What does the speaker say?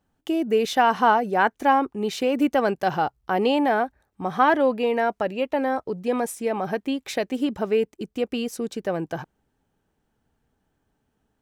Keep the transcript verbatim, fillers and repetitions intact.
अनेके देशाः यात्रां निषेधितवन्तः, अनेन महारोगेण पर्यटन उद्यमस्य महती क्षतिः भवेत् इत्यपि सूचितवन्तः।